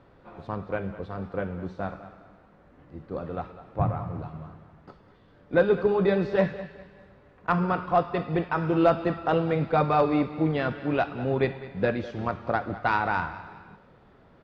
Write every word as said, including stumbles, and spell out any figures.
pesantren-pesantren besar itu adalah para ulama. Lalu kemudian Syekh Ahmad Khatib bin Abdul Latif Al-Minkabawi punya pula murid dari Sumatera Utara.